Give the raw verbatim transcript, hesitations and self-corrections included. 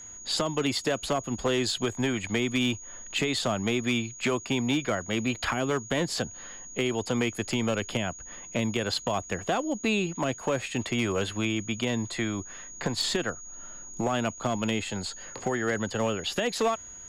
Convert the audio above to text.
somebody steps up and plays with Nuge. Maybe Chason, maybe Joakim Nygard, maybe Tyler Benson able to make the team out of camp and get a spot there. That will be my question to you as we begin to consider lineup combinations for your Edmonton Oilers. Thanks a lot.